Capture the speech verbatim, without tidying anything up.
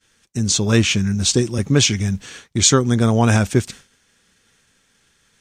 insulation. In a state like Michigan, you're certainly going to want to have fifty